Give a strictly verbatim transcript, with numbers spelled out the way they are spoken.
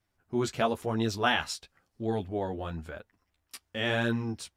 who was California's last World War One vet. And